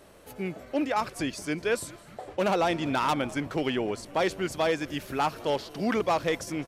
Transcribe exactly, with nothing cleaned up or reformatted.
Um die achtzig sind es und allein die Namen sind kurios. Beispielsweise die Flachter Strudelbachhexen